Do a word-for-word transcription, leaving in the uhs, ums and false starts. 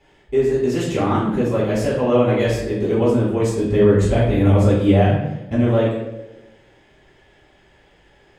is is this John? Because like I said hello, and I guess it, it wasn't a voice that they were expecting, and I was like, yeah. And they're like,